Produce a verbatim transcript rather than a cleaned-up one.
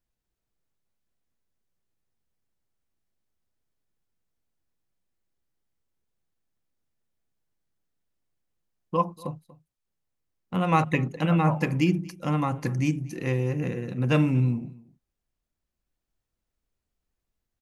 صح صح صح. انا مع التجديد، انا مع التجديد انا مع التجديد آه، مادام